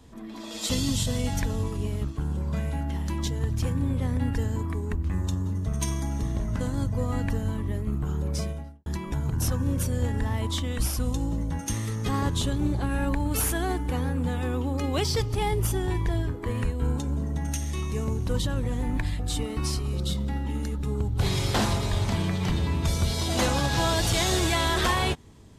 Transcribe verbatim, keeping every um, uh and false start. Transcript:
沉睡头也不会带着天然的孤独，喝过的人忘记烦恼，从此来吃素。它纯而无色，甘而无味，是天赐的礼物。有多少人却弃之于不顾？流过天涯海